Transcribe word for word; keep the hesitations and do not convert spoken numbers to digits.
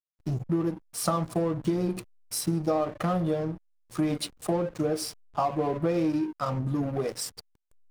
included Sanford Lake, Cedar Canyon, Fridge Fortress, Harbor Bay, and Blue West.